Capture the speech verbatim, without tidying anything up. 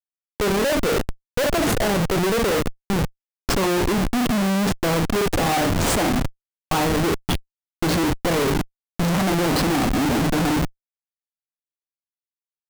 delivered. What is uh, delivered? So it means that goods are sent by which is a way.